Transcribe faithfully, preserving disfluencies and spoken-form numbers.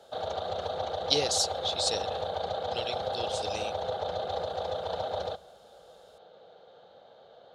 Yes, she said, nodding thoughtfully.